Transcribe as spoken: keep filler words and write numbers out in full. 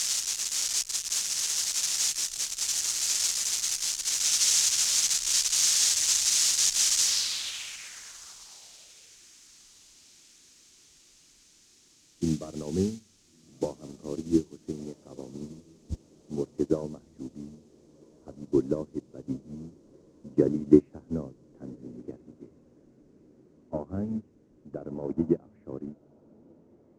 این برنامه با همکاری حسین قوامی، مرتضی محجوبی، حبیب الله بدیعی، جلیل شهناز تنظیم گردیده. آهنگ در مایه افشاری